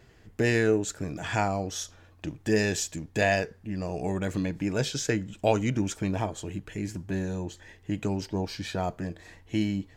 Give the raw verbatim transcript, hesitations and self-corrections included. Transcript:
bills, clean the house, do this, do that, you know, or whatever it may be. Let's just say all you do is clean the house. So he pays the bills, he goes grocery shopping, he